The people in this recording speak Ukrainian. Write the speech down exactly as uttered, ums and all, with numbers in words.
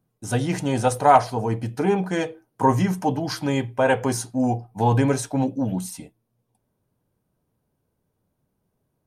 За їхньої застрашливої підтримки провів подушний перепис у Володимирському улусі.